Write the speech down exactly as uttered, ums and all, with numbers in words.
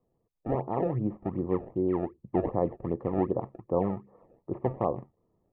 há um risco de você deixar de comer carboidrato. Então, por isso que eu falo,